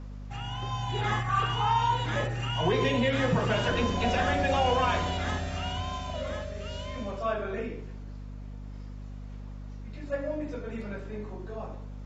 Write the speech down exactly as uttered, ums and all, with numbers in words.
We can hear you, Professor. Is, is everything all right? What I believe. Because they want me to believe in a thing called God.